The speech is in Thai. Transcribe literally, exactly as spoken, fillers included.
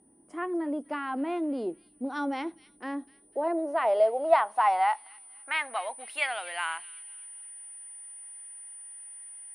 ช่างนาฬิกาแม่งดิมึงเอาไหมอ่ะกูให้มึงใส่เลยกูไม่อยากใส่แล้วแม่งบอกว่ากูเครียดตลอดเวลา